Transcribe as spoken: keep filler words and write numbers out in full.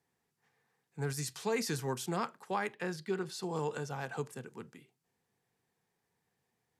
And there's these places where it's not quite as good of soil as I had hoped that it would be.